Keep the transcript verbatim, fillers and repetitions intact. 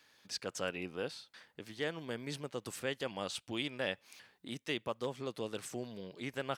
τις κατσαρίδες. Βγαίνουμε εμείς με τα τουφέκια μας που είναι είτε η παντόφλα του αδερφού μου, είτε ένα